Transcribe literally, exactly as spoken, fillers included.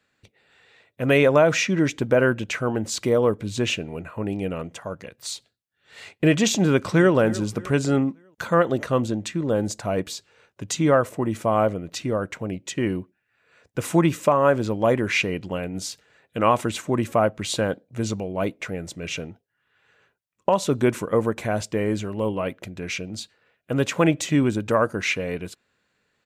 and they allow shooters to better determine scale or position when honing in on targets. In addition to the clear lenses, the Prism currently comes in two lens types, the T R forty-five and the T R twenty-two. The forty-five is a lighter shade lens and offers forty-five percent visible light transmission. Also good for overcast days or low light conditions, and the twenty-two is a darker shade